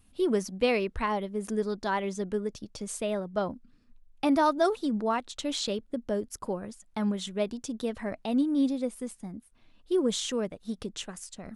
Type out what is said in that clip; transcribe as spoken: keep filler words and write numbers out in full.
He was very proud of his little daughter's ability to sail a boat, and although he watched her shape the boat's course and was ready to give her any needed assistance, he was sure that he could trust her.